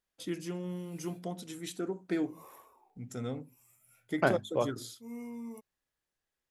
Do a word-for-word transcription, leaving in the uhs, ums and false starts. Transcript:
partir de um, de um ponto de vista europeu, entendeu? O que, que tu É, acha pode. disso?